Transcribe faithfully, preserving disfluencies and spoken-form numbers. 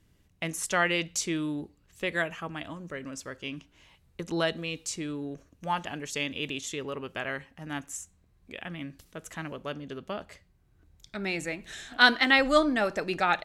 and started to figure out how my own brain was working, it led me to want to understand A D H D a little bit better. And that's, I mean, that's kind of what led me to the book. Amazing. Um, and I will note that we got